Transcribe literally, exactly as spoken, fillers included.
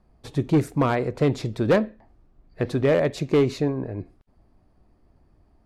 to give my attention to them and to their education and